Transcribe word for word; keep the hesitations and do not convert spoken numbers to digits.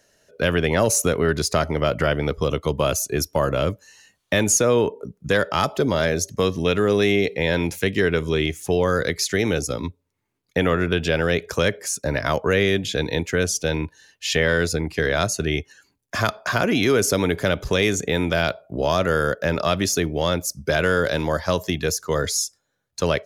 everything else that we were just talking about driving the political bus is part of. And so they're optimized both literally and figuratively for extremism in order to generate clicks and outrage and interest and shares and curiosity. How how do you, as someone who kind of plays in that water and obviously wants better and more healthy discourse to like